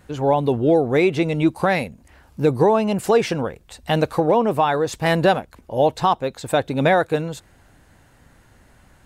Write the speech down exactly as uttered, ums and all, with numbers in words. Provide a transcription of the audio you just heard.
We're on the war raging in Ukraine, the growing inflation rate, and the coronavirus pandemic, all topics affecting Americans.